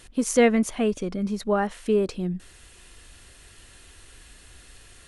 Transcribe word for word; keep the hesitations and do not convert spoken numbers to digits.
His servants hated and his wife feared him.